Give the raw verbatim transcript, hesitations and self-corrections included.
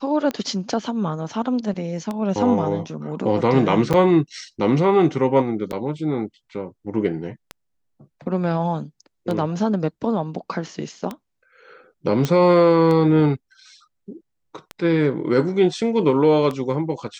서울에도 진짜 산 많아. 사람들이 서울에 산 많은 어, 줄 어, 나는 모르거든. 남산, 남산은 들어봤는데 나머지는 진짜 모르겠네. 그러면 너 응. 남산을 몇 번 왕복할 수 있어? 남산은 그때 외국인 친구 놀러 와가지고 한번 같이